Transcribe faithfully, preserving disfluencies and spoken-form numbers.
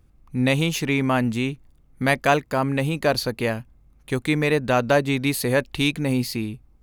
ਨਹੀਂ ਸ੍ਰੀਮਾਨ ਜੀ, ਮੈਂ ਕੱਲ੍ਹ ਕੰਮ ਨਹੀਂ ਕਰ ਸਕਿਆ ਕਿਉਂਕਿ ਮੇਰੇ ਦਾਦਾ ਜੀ ਦੀ ਸਿਹਤ ਠੀਕ ਨਹੀਂ ਸੀ।